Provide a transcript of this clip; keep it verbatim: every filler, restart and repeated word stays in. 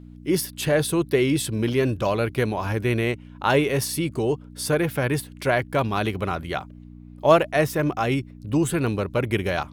इस छः सौ तेईस मिलियन डॉलर के मुआहदे ने आई एस सी को सर-ए-फ़हरिस्त ट्रैक का मालिक बना दिया और एस एम आई दूसरे नंबर पर गिर गया।